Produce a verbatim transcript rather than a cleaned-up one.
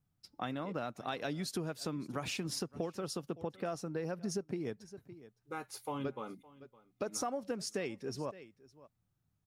I know that. I, I used to have some Russian supporters of the podcast, and they have disappeared. That's fine, but, by me. But, but some of them stayed as well.